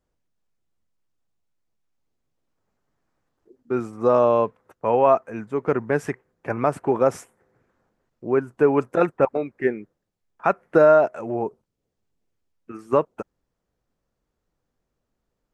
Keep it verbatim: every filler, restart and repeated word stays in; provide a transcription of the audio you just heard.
بالظبط، فهو الجوكر ماسك، كان ماسكه غسل. والت... والتالتة ممكن حتى و... بالظبط.